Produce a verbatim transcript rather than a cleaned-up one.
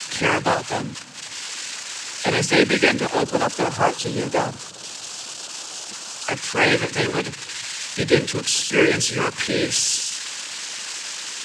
share about them. And as they begin to open up their hearts and you, God, I pray that they would begin to experience your peace